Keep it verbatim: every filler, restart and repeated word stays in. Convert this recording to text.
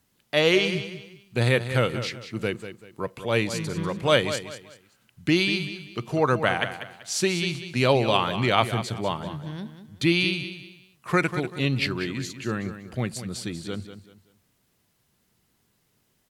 A, the head coach, who they've replaced and replaced, B, the quarterback, C, the O-line, the offensive line, mm-hmm. D, critical injuries during points in the season,